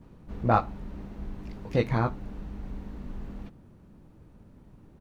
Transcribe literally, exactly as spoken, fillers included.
แบบโอเคครับ